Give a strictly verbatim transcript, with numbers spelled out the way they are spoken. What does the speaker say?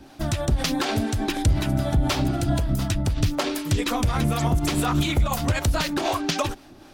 Wir kommen langsam auf die Sache. Ihr glaubt, Rap sei tot, doch